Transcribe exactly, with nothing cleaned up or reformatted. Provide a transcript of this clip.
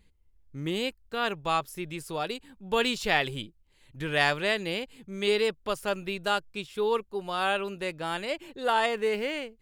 में घर बापसी दी सोआरी बड़ी शैल ही। ड्राइवरै ने मेरे पसंदीदा किशोर कुमार हुंदे गाने लाए दे हे।